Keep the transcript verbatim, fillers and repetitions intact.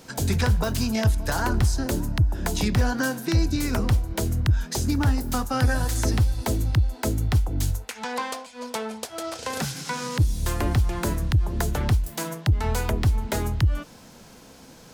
Ты как богиня в танце, тебя на видео снимает папарацци.